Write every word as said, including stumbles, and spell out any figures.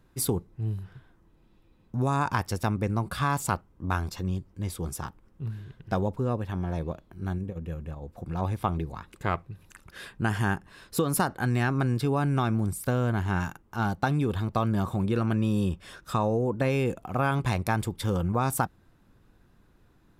ที่สุดว่าอาจจะจำเป็นต้องฆ่าสัตว์บางชนิดในสวนสัตว์แต่ว่าเพื่อเอาไปทำอะไรวะนั้นเดี๋ยวเดี๋ยวเดี๋ยวผมเล่าให้ฟังดีกว่าครับนะฮะสวนสัตว์อันเนี้ยมันชื่อว่านอยมุนสเตอร์นะฮะตั้งอยู่ทางตอนเหนือของเยอรมนีเขาได้ร่างแผนการฉุกเฉินว่าสัตว์